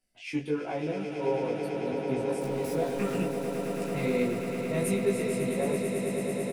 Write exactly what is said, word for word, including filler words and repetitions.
Shooter Island o las islas Ceniza. Eh, en síntesis, si